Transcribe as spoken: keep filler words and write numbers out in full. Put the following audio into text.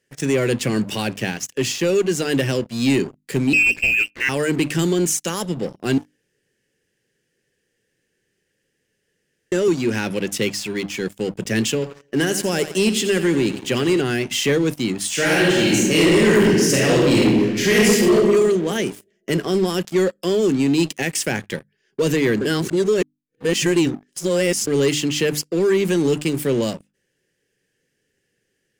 To the Art of Charm podcast, a show designed to help you communicate power and become unstoppable. Un- know you have what it takes to reach your full potential, and that's why each and every week, Johnny and I share with you strategies and interviews to help you transform your life and unlock your own unique X factor. Whether you're in relationships or even looking for love.